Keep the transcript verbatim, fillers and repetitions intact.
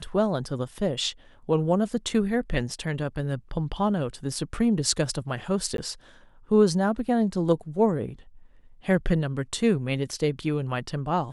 well until the fish, when one of the two hairpins turned up in the pompano to the supreme disgust of my hostess, who was now beginning to look worried. Hairpin number two made its debut in my timbale,